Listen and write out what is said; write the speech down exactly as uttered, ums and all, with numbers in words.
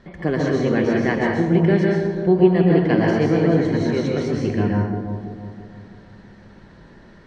Que les universitats públiques puguin aplicar la seva legislació específica.